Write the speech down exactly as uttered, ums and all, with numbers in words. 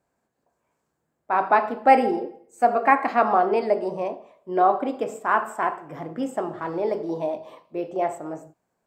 पापा की परी सबका कहा मानने लगी हैं, नौकरी के साथ साथ घर भी संभालने लगी हैं। बेटियां समझ